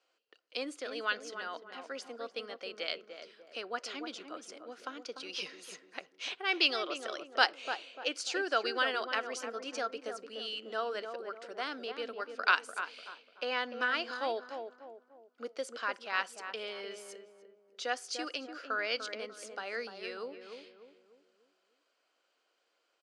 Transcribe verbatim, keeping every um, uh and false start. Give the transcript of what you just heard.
instantly, instantly wants to know wants to every know single thing that they did. did. Okay, what time okay, what did you post it? What font did you use? Right. And I'm being a little silly, silly, but, but, but it's true it's though. True, we want to know every single detail because, because we know that if it worked for them, maybe it'll work for us. And my hope with this podcast is just to encourage and inspire you